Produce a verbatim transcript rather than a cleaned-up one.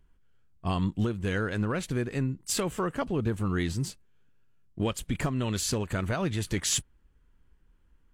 um, lived there and the rest of it. And so for a couple of different reasons, what's become known as Silicon Valley just exploded.